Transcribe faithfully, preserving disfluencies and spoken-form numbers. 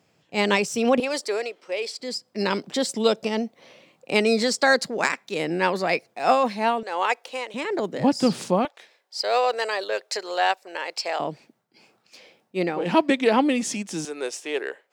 And I seen what he was doing. He placed his, and I'm just looking, and he just starts whacking. And I was like, oh, hell no, I can't handle this. What the fuck? So then I look to the left, and I tell, you know. Wait, how big, how many seats is in this theater?